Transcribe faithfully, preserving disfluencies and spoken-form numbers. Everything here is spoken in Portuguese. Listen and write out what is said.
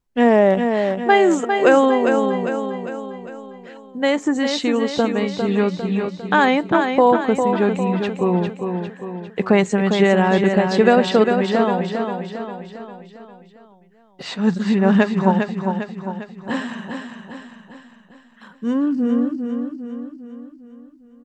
É, mas mas eu, eu, eu, eu, nesses estilos também de joguinho. Ah, entra um pouco assim, joguinho tipo de conhecimento geral, educativo. É o Show do Milhão. Show do Milhão é bom. Uhum.